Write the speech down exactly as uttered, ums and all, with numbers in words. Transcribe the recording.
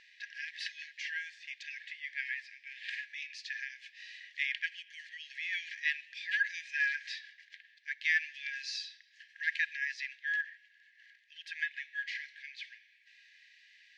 absolute truth. He talked to you guys about what it means to have a biblical worldview, and part of that, again, was recognizing where ultimately where truth comes from.